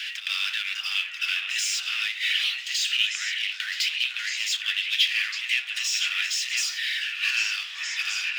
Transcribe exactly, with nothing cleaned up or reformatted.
the bottom. Uh, uh, this uh, this piece in particular is one in which Arrow emphasizes how uh,